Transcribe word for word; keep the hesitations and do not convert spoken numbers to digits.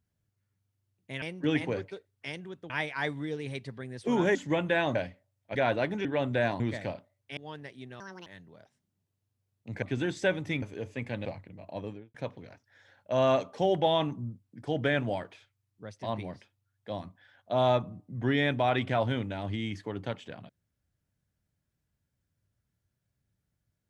And end, really end quick. With the, end with the. I I really hate to bring this. Ooh, hey, run down. Okay, guys, I can just run down. Okay. Who's cut? And one that you know I want to end with. Okay, because there's seventeen. I think I know talking about. Although there's a couple guys. Uh, Cole Bon, Cole Banwart, rest in Onward, peace. Gone. Uh, Brianne Body Calhoun. Now he scored a touchdown.